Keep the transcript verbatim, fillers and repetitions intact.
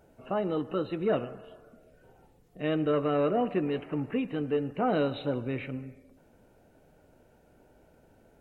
final perseverance and of our ultimate, complete and entire salvation